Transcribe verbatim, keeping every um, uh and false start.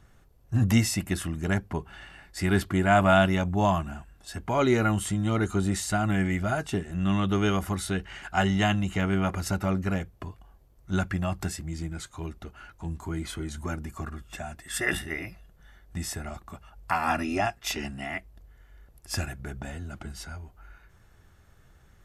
Dissi che sul Greppo si respirava aria buona. Se Poli era un signore così sano e vivace, non lo doveva forse agli anni che aveva passato al Greppo? La Pinotta si mise in ascolto con quei suoi sguardi corrucciati. «Sì, sì», disse Rocco, «aria ce n'è». Sarebbe bella, pensavo.